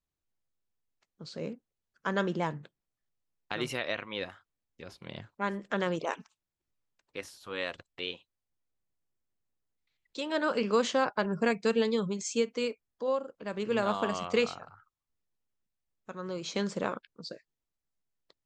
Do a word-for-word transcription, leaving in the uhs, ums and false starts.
No sé. Ana Milán. No. Alicia Hermida. Dios mío. An- Ana Milán. Qué suerte. ¿Quién ganó el Goya al mejor actor el año dos mil siete por la película Bajo las No. estrellas? Fernando Guillén será, no sé.